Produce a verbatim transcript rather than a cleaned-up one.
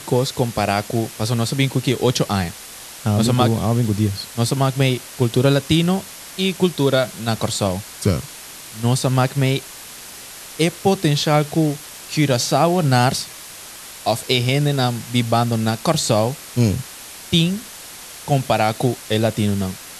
coisa comparar com, porque nós sabemos que oito anos. Nós sabemos nós sabemos que cultura latino e cultura na Corsau. Certo. Nós sabemos que é potencial que Curaçao nars of a gente na vivendo na Corsau, mm. tem comparar com o latino não.